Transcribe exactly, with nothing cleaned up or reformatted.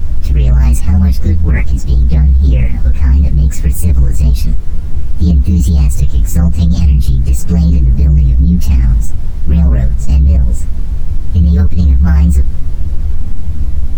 To realize how much good work is being done here of a kind that makes for civilization. The enthusiastic, exulting energy displayed in the building of new towns, railroads, and mills. In the opening of mines of